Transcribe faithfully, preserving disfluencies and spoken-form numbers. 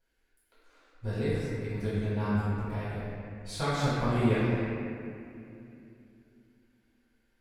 Wellicht. Ik moet even de naamgroep bekijken. Saxaparieum.